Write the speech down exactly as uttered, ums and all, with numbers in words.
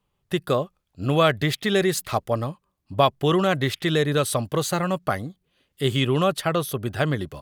ତିକ ନୂଆ ଡିଷ୍ଟିଲେରି ସ୍ଥାପନ ବା ପୁରୁଣା ଡିଷ୍ଟିଲେରିର ସମ୍ପ୍ରସାରଣ ପାଇଁ ଏହି ଋଣ ଛାଡ଼ ସୁବିଧା ମିଳିବ ।